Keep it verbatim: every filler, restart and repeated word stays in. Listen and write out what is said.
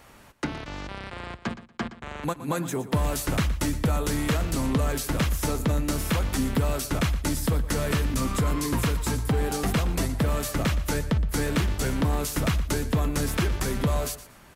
Manđo pasta, italijanolaista, sazna na svaki gazda i svaka jednočanica četvero znamenkasta. Fe, Felipe Massa, B dvanaest je preglas.